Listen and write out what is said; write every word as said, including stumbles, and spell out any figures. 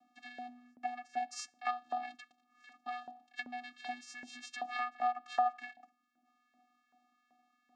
benefits outlined. In many cases, you still have out-of-pocket